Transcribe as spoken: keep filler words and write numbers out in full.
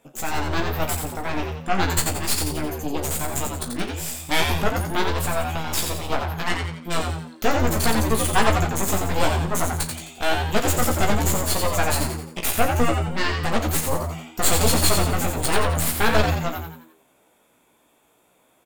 Mamy wyeksportowanych ponad czternaście milionów TIR zostało zaliczone i produkt mamy około siedem milionów. Ale to trzeba zwrócić uwagę na pozycję numer jeden, bo zobacz, w jaki sposób te rynki są od siebie uzależnione. Eksporty na Daleki Wschód to sześćdziesiąt siedem procent udziału, spadek